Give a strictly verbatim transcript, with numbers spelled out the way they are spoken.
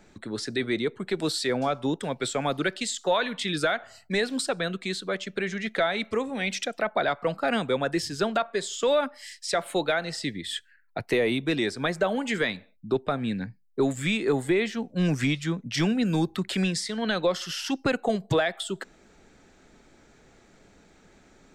que você deveria, porque você é um adulto, uma pessoa madura que escolhe utilizar, mesmo sabendo que isso vai te prejudicar e provavelmente te atrapalhar pra um caramba. É uma decisão da pessoa se afogar nesse vício. Até aí, beleza. Mas da onde vem? Dopamina. Eu, vi, eu vejo um vídeo de um minuto que me ensina um negócio super complexo